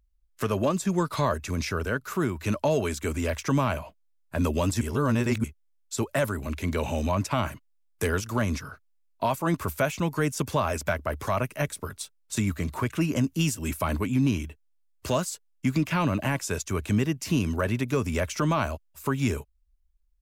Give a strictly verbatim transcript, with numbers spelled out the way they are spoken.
For the ones who work hard to ensure their crew can always go the extra mile, and the ones who learn it so everyone can go home on time, there's Grainger, offering professional-grade supplies backed by product experts so you can quickly and easily find what you need. Plus, you can count on access to a committed team ready to go the extra mile for you.